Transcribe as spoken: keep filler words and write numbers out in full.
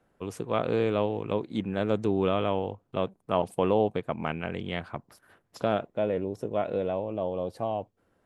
รู้สึกว่าเออเราเราอินแล้วเราดูแล้วเราเราเราฟอลโล่ไปกับมันอะไรเงี้ยครับก็ก็เลยรู้สึกว่าเออแล้วเราเราชอบ